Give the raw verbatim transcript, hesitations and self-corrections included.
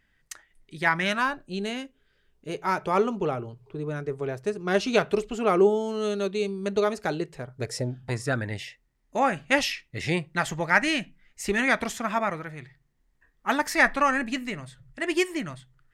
Για μένα είναι... Ε, α, το άλλο που λαλούν, τούτοι που είναι αντιεμβολιαστές, μα έχει γιατρούς που σου λαλούν ότι μεν το κάνεις καλύτερα. Εντάξει, παίζαμε, έχει. Όχι, έχει. Έχει. Να σου πω κάτι, σημαίνει ο γιατρός στον αχάπαρος, ρε φίλε. Άλλαξε γιατρό, είναι επικίνδυνος. Είναι επικίνδυνος.